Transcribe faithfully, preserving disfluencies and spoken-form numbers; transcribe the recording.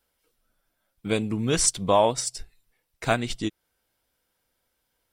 Wenn du Mist baust, kann ich dir